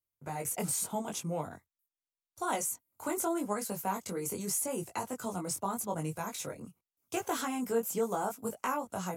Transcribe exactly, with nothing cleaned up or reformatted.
bags, and so much more. Plus, Quince only works with factories that use safe, ethical, and responsible manufacturing. Get the high-end goods you'll love without the high